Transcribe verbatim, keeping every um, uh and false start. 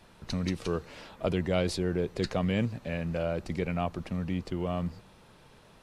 Opportunity for other guys there to, to come in and uh, to get an opportunity to um,